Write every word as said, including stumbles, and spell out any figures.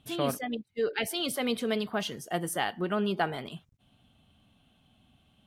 I think, you sent me too, I think you sent me too many questions, as I said. We don't need that many.